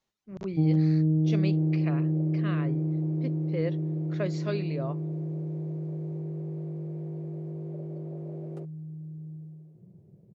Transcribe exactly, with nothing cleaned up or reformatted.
wych, Jamaica, cau, pupur, croeshoelio.